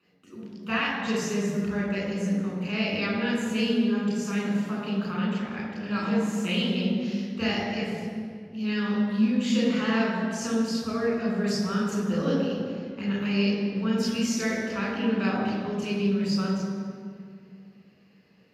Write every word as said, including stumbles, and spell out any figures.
That just is the part that isn't okay. I'm not saying you have to sign a fucking contract. I'm No. just saying that if, you know, you should have some sort of responsibility. And I once we start talking about people taking responsibility